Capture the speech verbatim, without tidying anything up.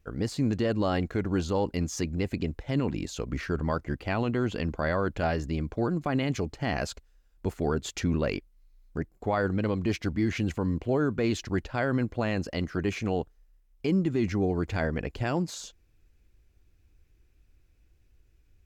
or missing the deadline could result in significant penalties, so be sure to mark your calendars and prioritize the important financial task before it's too late. Required minimum distributions from employer-based retirement plans and traditional individual retirement accounts